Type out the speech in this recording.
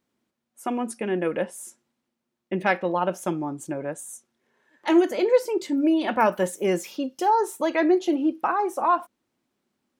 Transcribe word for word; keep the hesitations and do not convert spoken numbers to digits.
someone's going to notice. In fact, a lot of someone's notice. And what's interesting to me about this is he does, like I mentioned, he buys off